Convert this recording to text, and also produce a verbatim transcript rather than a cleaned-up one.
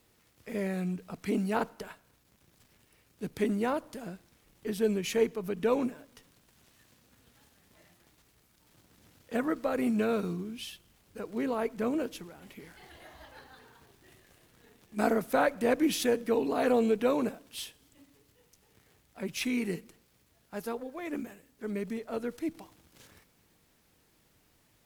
and a piñata. The piñata is in the shape of a donut. Everybody knows that we like donuts around here. Matter of fact, Debbie said, go light on the donuts. I cheated. I thought, well, wait a minute. There may be other people.